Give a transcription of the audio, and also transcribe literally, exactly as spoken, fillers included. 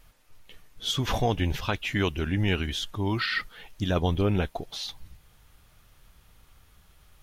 Souffrant d'une fracture de l'humérus gauche, il abandonne la course.